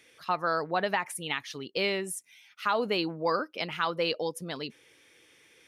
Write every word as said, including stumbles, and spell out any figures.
cover what a vaccine actually is, how they work, and how they ultimately